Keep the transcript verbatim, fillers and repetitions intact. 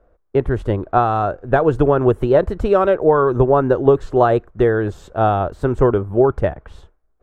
Interesting. Uh, that was the one with the entity on it, or the one that looks like there's uh, some sort of vortex?